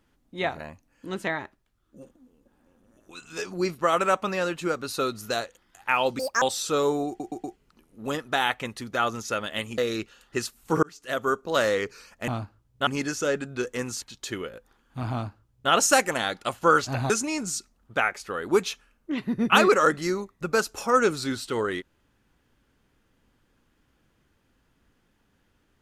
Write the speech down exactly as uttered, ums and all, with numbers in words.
Yeah. Okay. Let's hear it. We've brought it up on the other two episodes that Albie also went back in two thousand seven and he played his first ever play, and uh. he decided to insert to it. Uh-huh. Not a second act, a first uh-huh. act. This needs backstory, which I would argue the best part of Zoo's story.